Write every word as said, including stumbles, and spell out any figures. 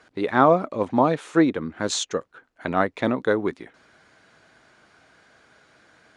The hour of my freedom has struck, and I cannot go with you.